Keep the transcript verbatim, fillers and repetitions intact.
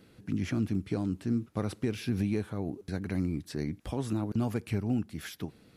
W pięćdziesiątym piątym po raz pierwszy wyjechał za granicę i poznał nowe kierunki w sztuce.